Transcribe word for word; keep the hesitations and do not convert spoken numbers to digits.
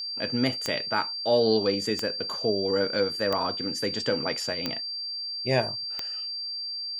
admit it, that always is at the core of, of their arguments. They just don't like saying it. Yeah.